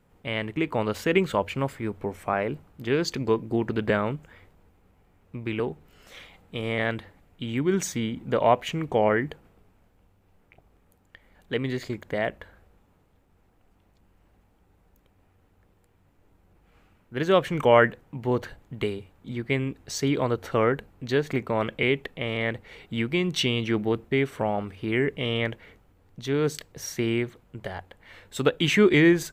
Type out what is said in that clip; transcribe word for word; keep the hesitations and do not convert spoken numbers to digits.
and click on the settings option of your profile. Just go, go to the down below and you will see the option called, let me just click that. There is an option called birthday. You can see on the third, just click on it and you can change your birthday from here and just save that. So the issue is